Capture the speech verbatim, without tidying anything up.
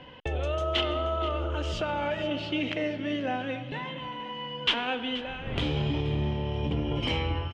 Oh, I saw her and she hit me like, I be like.